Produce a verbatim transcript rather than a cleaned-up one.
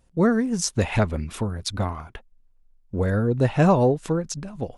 Where is the heaven for its God? Where the hell for its devil?